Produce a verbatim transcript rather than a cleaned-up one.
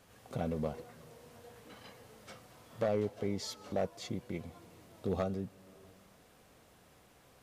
kano ba? Buyer pays flat shipping two hundred